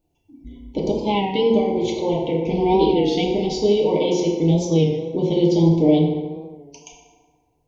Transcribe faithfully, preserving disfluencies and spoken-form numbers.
The collecting garbage collector can run either synchronously or asynchronously within its own thread.